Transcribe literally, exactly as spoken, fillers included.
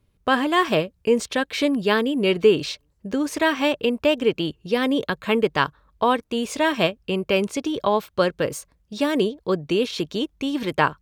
पहला है इंस्ट्रक्शन यानी निर्देश, दूसरा है इंटेग्रिटी यानी अखंडता और तीसरा है इंटेंसिटी ऑफ़ पर्पस यानी उद्देश्य की तीव्रता।